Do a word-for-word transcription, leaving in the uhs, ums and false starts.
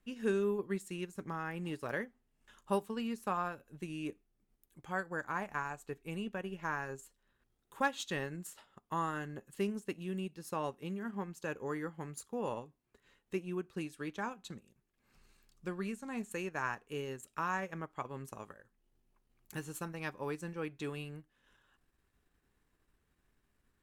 who receives my newsletter, hopefully you saw the part where I asked if anybody has questions on things that you need to solve in your homestead or your homeschool, that you would please reach out to me. The reason I say that is I am a problem solver. This is something I've always enjoyed doing.